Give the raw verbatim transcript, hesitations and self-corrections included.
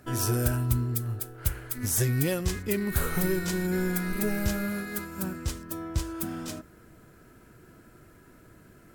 Wir sind singen im Chöre.